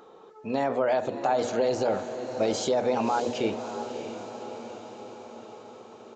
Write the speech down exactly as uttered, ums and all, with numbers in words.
Never advertise razor by shaving a monkey.